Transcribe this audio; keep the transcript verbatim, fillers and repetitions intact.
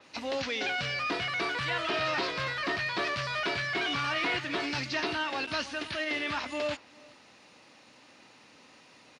حبوبي يلا ما اريد منك جنة والبس انطيني محبوب.